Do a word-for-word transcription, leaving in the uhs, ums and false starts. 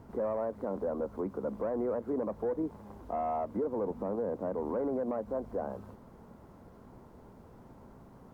Caroline's Countdown this week with a brand new entry, number forty. A uh, beautiful little song there entitled Raining in My Sunshine.